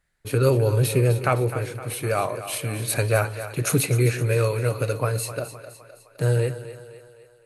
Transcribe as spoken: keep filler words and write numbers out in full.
我觉得我们学院大部分是不需要去参加，就出勤率是没有任何的关系的。但